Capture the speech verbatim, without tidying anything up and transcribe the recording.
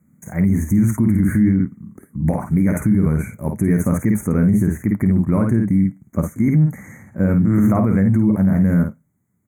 eigentlich ist dieses gute Gefühl, boah, mega trügerisch, ob du jetzt was gibst oder nicht. Es gibt genug Leute, die was geben. Ähm, mhm. Ich glaube, wenn du an eine